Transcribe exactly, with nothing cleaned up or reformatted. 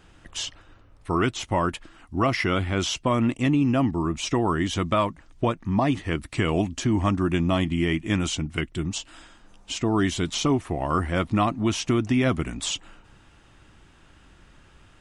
For its part, Russia has spun any number of stories about what might have killed two hundred ninety-eight innocent victims, stories that so far have not withstood the evidence.